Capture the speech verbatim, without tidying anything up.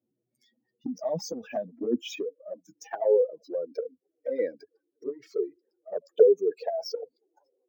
He also had wardship of the Tower of London and, briefly, of Dover Castle.